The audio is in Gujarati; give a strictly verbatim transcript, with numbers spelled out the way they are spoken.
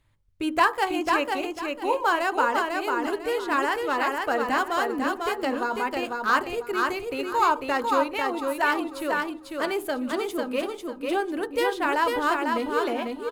પિતા કહે છે કે હું મારા બાળકને નૃત્ય શાળા દ્વારા સ્પર્ધામાં નૃત્ય કરવા માટે આર્થિક રીતે ટેકો આપતા જોઈને ઉત્સાહિત છું અને સમજું છું કે જો નૃત્ય શાળા ભાગ નહીં લે